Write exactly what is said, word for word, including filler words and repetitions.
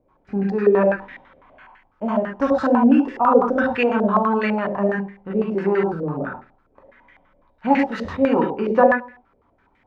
natuurlijk uh, toch zijn niet alle terugkerende handelingen een ritueel te noemen. Het verschil is dat